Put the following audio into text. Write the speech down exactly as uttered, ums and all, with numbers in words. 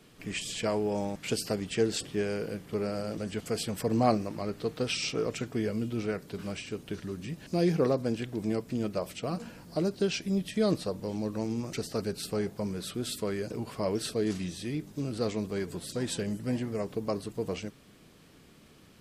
jakieś ciało przedstawicielskie, które będzie kwestią formalną, ale to też oczekujemy dużej aktywności od tych ludzi. No ich rola będzie głównie opiniodawcza, ale też inicjująca, bo mogą przedstawiać swoje pomysły, swoje uchwały, swoje wizje i zarząd województwa i Sejmik będzie brał to bardzo poważnie.